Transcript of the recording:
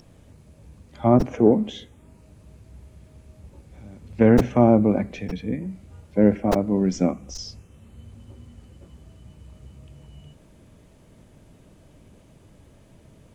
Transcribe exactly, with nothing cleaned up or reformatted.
hard thought, uh, verifiable activity, verifiable results.